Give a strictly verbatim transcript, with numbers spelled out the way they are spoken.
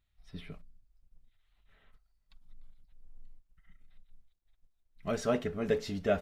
c'est sûr. Ouais, c'est vrai qu'il y a pas mal d'activités à